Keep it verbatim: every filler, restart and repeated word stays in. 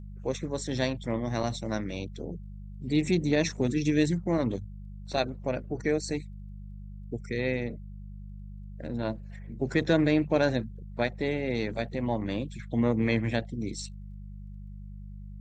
depois que você já entrou no relacionamento, dividir as coisas de vez em quando, sabe? Por- Porque eu sei, porque, exato. Porque também, por exemplo, vai ter, vai ter momentos, como eu mesmo já te disse.